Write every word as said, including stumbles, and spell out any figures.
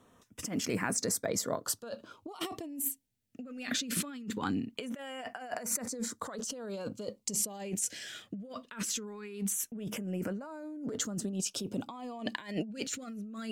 potentially hazardous space rocks. But what happens when we actually find one? Is there a, a set of criteria that decides what asteroids we can leave alone, which ones we need to keep an eye on, and which ones might